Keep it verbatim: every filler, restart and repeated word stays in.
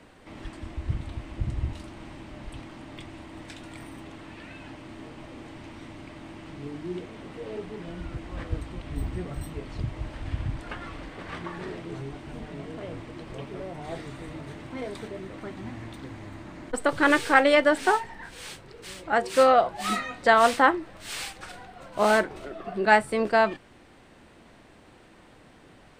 दोस्तों खाना खा लिया दोस्तों। आज को चावल था और गाय सिम का